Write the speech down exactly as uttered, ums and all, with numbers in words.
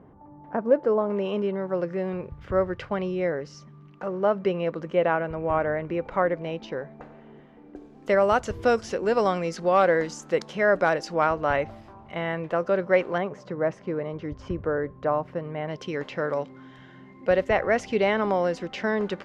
I've lived along the Indian River Lagoon for over twenty years. I love being able to get out on the water and be a part of nature. There are lots of folks that live along these waters that care about its wildlife, and they'll go to great lengths to rescue an injured seabird, dolphin, manatee, or turtle. But if that rescued animal is returned to